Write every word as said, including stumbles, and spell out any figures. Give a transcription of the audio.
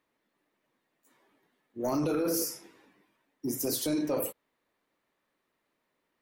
Wanderers is the strength of